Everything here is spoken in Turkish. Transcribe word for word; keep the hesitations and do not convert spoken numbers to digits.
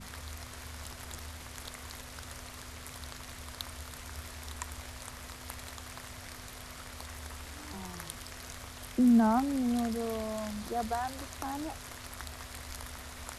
İnanmıyorum. Ya ben bir tane